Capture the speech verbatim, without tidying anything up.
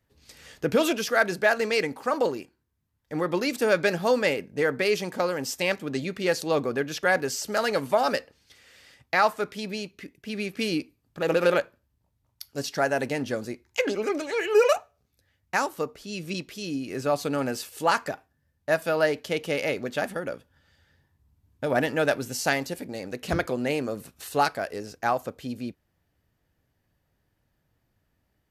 The pills are described as badly made and crumbly, and were believed to have been homemade. They are beige in color and stamped with the U P S logo. They're described as smelling of vomit. Alpha P V P. Blah, blah, blah, blah. Let's try that again, Jonesy. Alpha P V P is also known as Flakka, F L A K K A, which I've heard of. Oh, I didn't know that was the scientific name. The chemical name of Flakka is Alpha P V P.